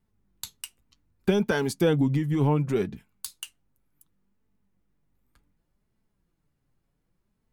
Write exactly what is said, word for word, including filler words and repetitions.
ten times ten will give you one hundred.